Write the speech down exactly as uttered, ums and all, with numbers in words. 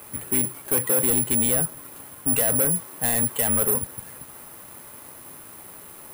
between Equatorial Guinea, Gabon and Cameroon.